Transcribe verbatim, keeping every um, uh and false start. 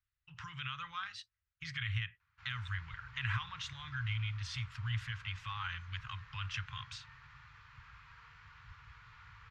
proven otherwise, he's going to hit everywhere. And how much longer do you need to see three fifty-five with a bunch of pumps?